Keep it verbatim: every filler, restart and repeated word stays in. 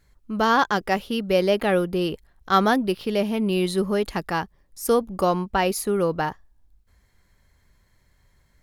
বা আকাশী বেলেগ আৰু দেই আমাক দেখিলেহে নিৰ্জু হৈ থাকা চব গম পাইছো ৰবা